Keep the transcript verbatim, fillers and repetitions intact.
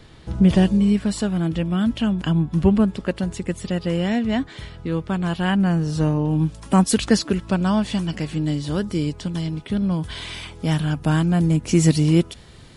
Milary ny fahasoavan'Andriamanitra ambomba ny tokatrantsika tsirairay avy a eo ampanarahana izao tantsotrika sekolim-panao amin'ny fianakaviana izao dia tona ihany koa no iarabana ny ankizy rehetra.